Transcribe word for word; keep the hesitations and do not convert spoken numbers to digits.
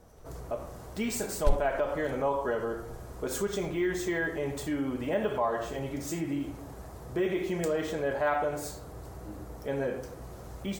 a decent snowpack up here in the Milk River. But switching gears here into the end of March, and you can see the big accumulation that happens in the east